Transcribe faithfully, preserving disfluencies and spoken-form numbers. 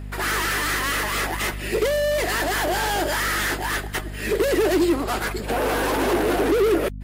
哎呀妈呀！